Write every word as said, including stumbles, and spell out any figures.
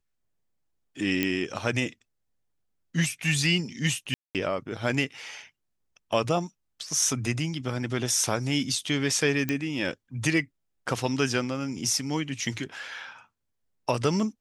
Ee, hani üst düzeyin üst düzeyi abi. Hani adam s- dediğin gibi hani böyle sahneyi istiyor vesaire dedin ya, direkt kafamda canlanan isim oydu çünkü adamın